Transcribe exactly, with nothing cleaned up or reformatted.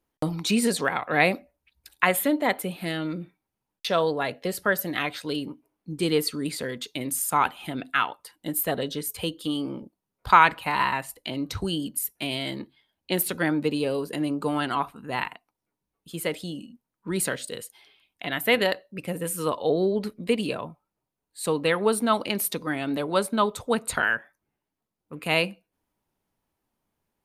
Jesus route, right? I sent that to him, show like this person actually did its research and sought him out instead of just taking podcasts and tweets and Instagram videos and then going off of that. He said he researched this. And I say that because this is an old video. So there was no Instagram. There was no Twitter. Okay.